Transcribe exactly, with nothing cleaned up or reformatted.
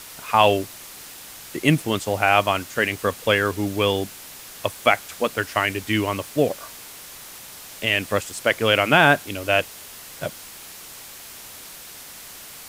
how the influence will have on trading for a player who will affect what they're trying to do on the floor. And for us to speculate on that, you know, that, that